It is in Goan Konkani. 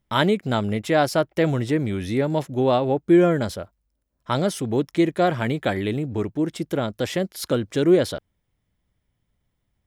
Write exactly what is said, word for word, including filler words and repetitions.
आनीक नामनेचे आसात ते म्हणजे म्युझियम ऑफ गोवा हो पिळर्ण आसा. हांगा सुबोध केरकार हांणी काडलेलीं भरपूर चित्रां तशेंच स्कल्पचरूय आसात.